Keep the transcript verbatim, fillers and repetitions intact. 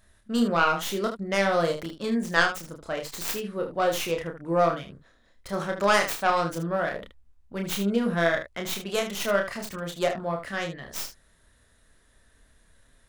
Meanwhile, she looked narrowly at the ins and outs of the place to see who it was she had heard groaning, till her glance fell on Zumurrud, when she knew her, and she began to show her customers yet more kindness.